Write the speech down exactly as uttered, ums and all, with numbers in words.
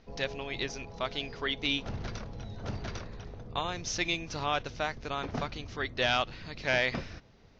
definitely isn't fucking creepy. I'm singing to hide the fact that I'm fucking freaked out. Okay.